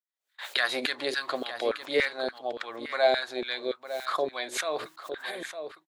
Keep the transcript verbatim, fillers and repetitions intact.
Y así que empiezan como por piernas, como por un brazo y luego como en Saw, como en Saw.